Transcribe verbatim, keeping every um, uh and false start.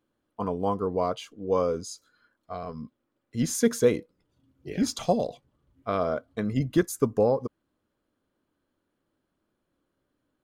on a longer watch was um, he's six eight. Yeah. He's tall. Uh, and he gets the ball.